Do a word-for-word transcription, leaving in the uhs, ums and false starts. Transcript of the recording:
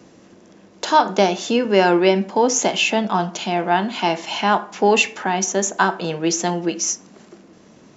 thought that he will reimpose sanctions on Tehran have helped push prices up in recent weeks